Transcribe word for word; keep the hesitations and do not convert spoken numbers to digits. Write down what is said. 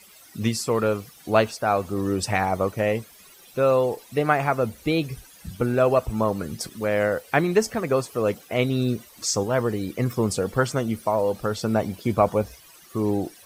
these sort of lifestyle gurus have, okay? They'll, they might have a big blow-up moment where, I mean, this kind of goes for, like, any celebrity, influencer, person that you follow, person that you keep up with who